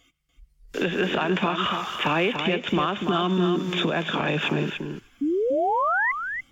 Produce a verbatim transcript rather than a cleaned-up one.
Es ist einfach Zeit, jetzt Maßnahmen zu ergreifen.